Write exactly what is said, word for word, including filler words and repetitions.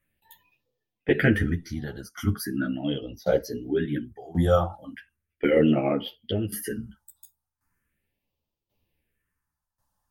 Bekannte Mitglieder des Clubs in der neueren Zeit sind William Bowyer und Bernard Dunstan.